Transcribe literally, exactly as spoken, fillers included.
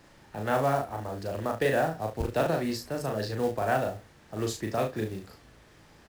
Anava amb el germà Pere a portar revistes a la gent operada, a l'Hospital Clínic.